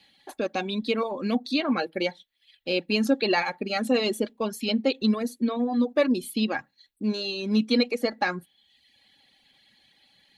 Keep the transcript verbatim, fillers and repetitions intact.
pero también quiero no quiero malcriar. Eh, pienso que la crianza debe ser consciente y no es no no permisiva, ni ni tiene que ser tan